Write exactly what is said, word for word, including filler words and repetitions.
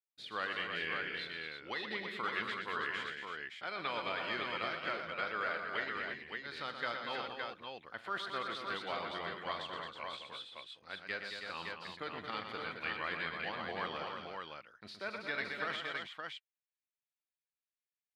This writing is waiting for inspiration. I don't know about you, but I've gotten better at waiting as I've gotten older. I first noticed it while doing crossword puzzles. I'd get stumped and couldn't confidently write in one more letter. Instead of getting fresh, getting fresh.